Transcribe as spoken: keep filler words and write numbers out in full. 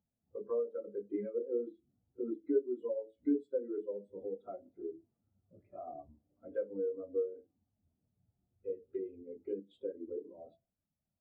but probably ten to fifteen. It was it was good results, good steady results the whole time through. Okay. Um, I definitely remember it being a good steady weight loss.